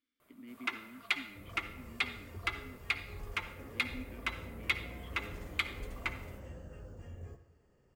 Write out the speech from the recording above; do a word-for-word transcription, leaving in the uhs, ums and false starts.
It may be wise to use whatever you want. It may be better for me.